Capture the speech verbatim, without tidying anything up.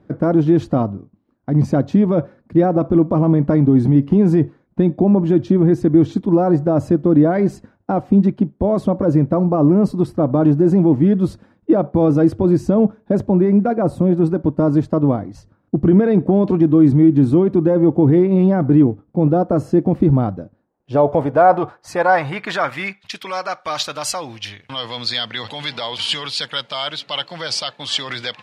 Secretários de Estado. A iniciativa, criada pelo parlamentar em dois mil e quinze, tem como objetivo receber os titulares das setoriais a fim de que possam apresentar um balanço dos trabalhos desenvolvidos e, após a exposição, responder a indagações dos deputados estaduais. O primeiro encontro de dois mil e dezoito deve ocorrer em abril, com data a ser confirmada. Já o convidado será Henrique Javi, titular da pasta da Saúde. Nós vamos em abril convidar os senhores secretários para conversar com os senhores deputados